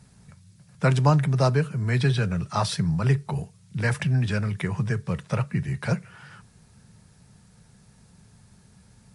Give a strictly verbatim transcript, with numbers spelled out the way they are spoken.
तर्जमान के मुताबिक major general Asim Malik को लेफ्टिनेंट जनरल के ओहदे पर तरक्की देकर